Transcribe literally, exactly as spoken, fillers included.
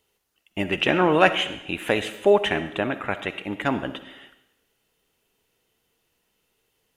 In the general election, he faced four-term Democratic incumbent